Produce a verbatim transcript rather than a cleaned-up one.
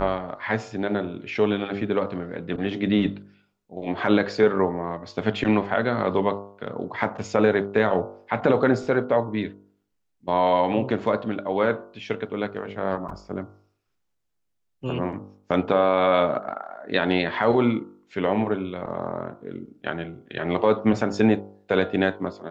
حاسس ان انا الشغل اللي انا فيه دلوقتي ما بيقدمليش جديد، ومحلك سر وما بستفادش منه في حاجه يا دوبك، وحتى السالري بتاعه حتى لو كان السالري بتاعه كبير، ما ممكن في وقت من الاوقات الشركه تقول لك يا باشا مع السلامه. مم. تمام. فانت يعني حاول في العمر ال ال- يعني ال- يعني لغايه مثلا سن الثلاثينات مثلا